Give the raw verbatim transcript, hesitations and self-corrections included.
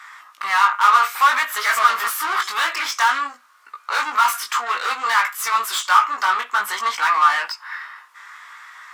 Ja, aber voll witzig. Also man versucht wirklich dann irgendwas zu tun, irgendeine Aktion zu starten, damit man sich nicht langweilt.